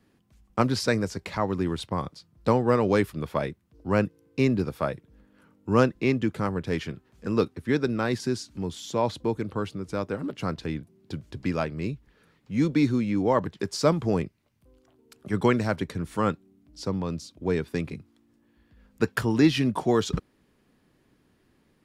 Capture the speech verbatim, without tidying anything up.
I'm just saying that's a cowardly response. Don't run away from the fight. Run into the fight. Run into confrontation. And look, if you're the nicest, most soft-spoken person that's out there, I'm not trying to tell you to, to be like me. You be who you are, but at some point, you're going to have to confront someone's way of thinking. The collision course